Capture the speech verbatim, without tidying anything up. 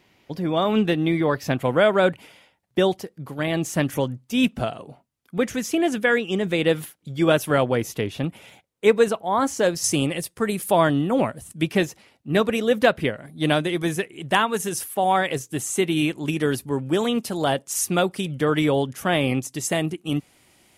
who owned the New York Central Railroad, built Grand Central Depot, which was seen as a very innovative U S railway station. It was also seen as pretty far north because nobody lived up here. You know, it was that was as far as the city leaders were willing to let smoky, dirty old trains descend in.